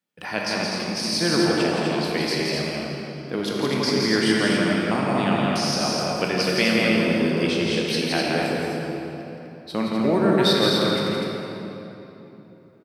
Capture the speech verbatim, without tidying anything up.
It had some considerable challenges facing him that was putting severe strain not only on himself, but his family and the relationships he had with it. So in order to start the